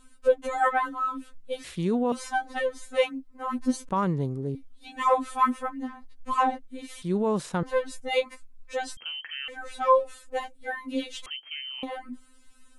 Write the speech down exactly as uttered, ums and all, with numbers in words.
The girl I love, if you will sometimes think not despondingly, you know, far from that, but if you will sometimes think, just yourself that you're engaged to him.